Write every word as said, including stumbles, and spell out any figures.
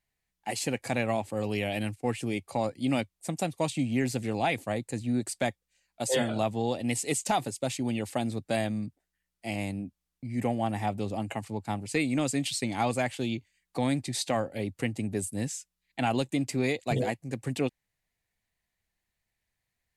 I should have cut it off earlier. And unfortunately, it cost, you know, it sometimes costs you years of your life, right? Because you expect a certain yeah. level, and it's it's tough, especially when you're friends with them and you don't want to have those uncomfortable conversations. You know, it's interesting. I was actually going to start a printing business, and I looked into it. Like, yeah. I think the printer was